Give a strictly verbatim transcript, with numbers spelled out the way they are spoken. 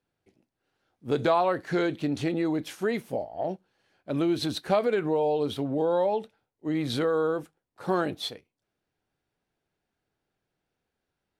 The dollar could continue its free fall and lose its coveted role as the world reserve currency.